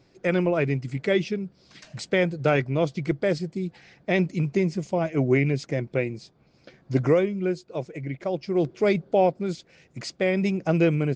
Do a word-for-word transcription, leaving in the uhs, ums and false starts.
animal identification, expand diagnostic capacity, and intensify awareness campaigns. The growing list of agricultural trade partners expanding under Minister